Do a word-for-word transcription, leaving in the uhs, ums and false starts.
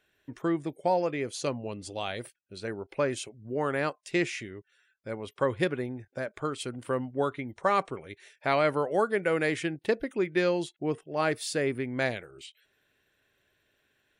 improve the quality of someone's life as they replace worn-out tissue that was prohibiting that person from working properly. However, organ donation typically deals with life-saving matters.